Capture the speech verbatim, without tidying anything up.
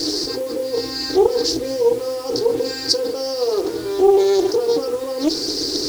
లక్ష్మీనాథుడిచ్చట నేత్రపర్వం